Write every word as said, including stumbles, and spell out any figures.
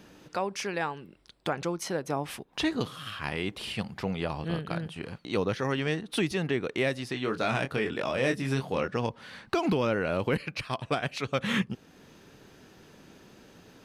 高质量短周期的交付，这个还挺重要的感觉。嗯嗯有的时候因为最近这个 A I G C 就是咱还可以聊 A I G C 火了之后，更多的人会找来说